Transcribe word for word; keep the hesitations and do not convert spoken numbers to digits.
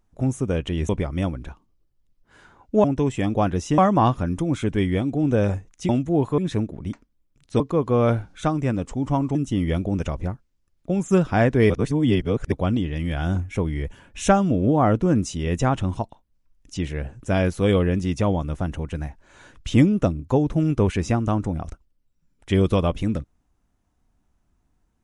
公司的这一做表面文章，网都悬挂着新。沃尔玛很重视对员工的总部和精神鼓励，做各个商店的橱窗中进员工的照片。公司还对德休业格的管理人员授予山姆沃尔顿企业家称号。其实在所有人际交往的范畴之内，平等沟通都是相当重要的，只有做到平等